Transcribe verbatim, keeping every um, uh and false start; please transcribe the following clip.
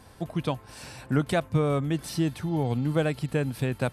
Coutan. Le Cap euh, Métier Tour Nouvelle-Aquitaine fait étape